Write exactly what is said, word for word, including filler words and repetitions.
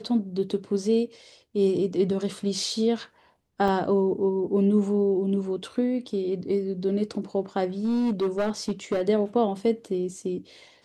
temps de te poser et et d et de réfléchir à aux aux aux nouveaux aux nouveaux trucs et et de donner ton propre avis, de voir si tu adhères ou pas. En fait et c'est